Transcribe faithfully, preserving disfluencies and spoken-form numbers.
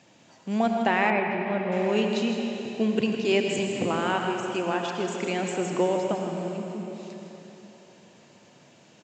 Uma tarde, uma noite, com brinquedos infláveis, que eu acho que as crianças gostam muito.